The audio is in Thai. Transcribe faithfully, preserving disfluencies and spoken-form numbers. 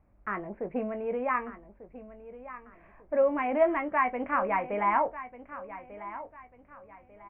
อ่านหนังสือพิมพ์วันนี้หรือยังอ่านหนังสือพิมพ์วันนี้หรือยังรู้ไหมเรื่องนั้นกลายเป็นข่าวใหญ่ไปแล้วกลายเป็นข่าวใหญ่ไปแล้วกลายเป็นข่าวใหญ่ไปแล้ว